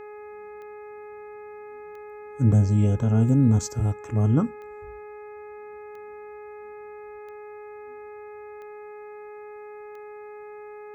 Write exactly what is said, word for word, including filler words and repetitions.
እንደዚህ ያደረግን እናስተካክለዋለን።